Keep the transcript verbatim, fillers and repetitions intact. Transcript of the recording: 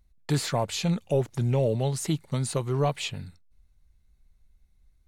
disruption of the normal sequence of eruption.